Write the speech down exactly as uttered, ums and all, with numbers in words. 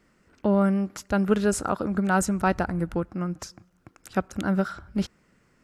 Und dann wurde das auch im Gymnasium weiter angeboten und ich habe dann einfach nicht